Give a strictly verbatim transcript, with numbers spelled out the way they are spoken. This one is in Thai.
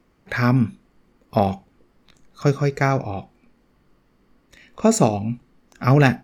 ทำออกค่อยๆก้าวออกข้อสองเอาละ